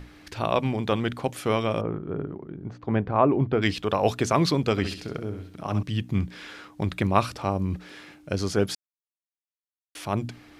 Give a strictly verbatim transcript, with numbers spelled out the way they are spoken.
haben und dann mit Kopfhörer äh, Instrumentalunterricht oder auch Gesangsunterricht äh, anbieten und gemacht haben. Also selbst fand